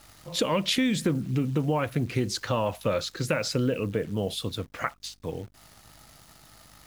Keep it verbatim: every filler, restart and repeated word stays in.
So I'll choose the, the, the wife and kids car first, because that's a little bit more sort of practical.